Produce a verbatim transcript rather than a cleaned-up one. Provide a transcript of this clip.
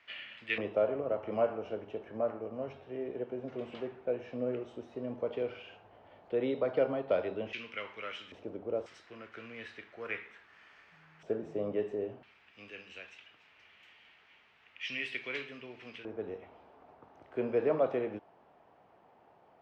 demnitarilor, a primarilor și a viceprimarilor noștri reprezintă un subiect pe care și noi îl susținem cu aceeași tărie, ba chiar mai tare. Dânsii nu prea au curaj să deschidă gura să spună că nu este corect să li se înghețe indemnizațiile. Și nu este corect din două puncte de vedere. Când vedem la televizor